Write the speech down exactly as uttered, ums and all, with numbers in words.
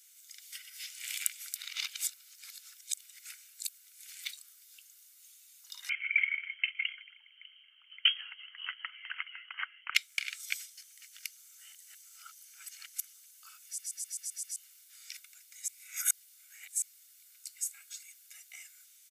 But this is actually the M.